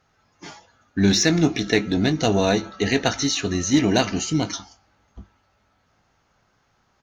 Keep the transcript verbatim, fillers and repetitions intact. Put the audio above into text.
Le Semnopithèque de Mentawai est réparti sur des îles au large de Sumatra.